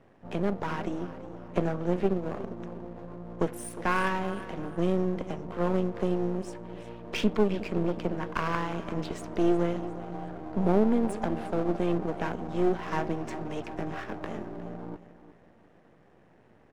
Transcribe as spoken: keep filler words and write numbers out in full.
in a body, in a living world, with sky and wind and growing things, people you can look in the eye and just be with, moments unfolding without you having to make them happen.